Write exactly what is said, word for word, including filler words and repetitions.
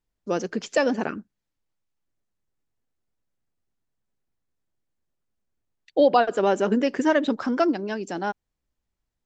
맞아. 그 키 작은 사람. 오, 맞아, 맞아. 근데 그 사람이 좀 강강약약이잖아.